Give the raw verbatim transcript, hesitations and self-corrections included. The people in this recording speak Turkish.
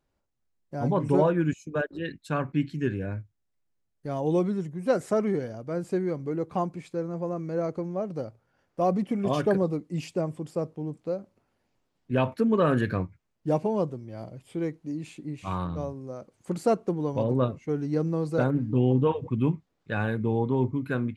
Yani Ama güzel. doğa yürüyüşü bence çarpı ikidir ya. Ya olabilir, güzel sarıyor ya. Ben seviyorum. Böyle kamp işlerine falan merakım var da. Daha bir türlü Aa, k- çıkamadım işten fırsat bulup da. yaptın mı daha önce kamp? Yapamadım ya. Sürekli iş iş. Aa, Valla. Fırsat da bulamadım. valla Şöyle yanına özel. ben doğuda okudum. Yani doğuda okurken bir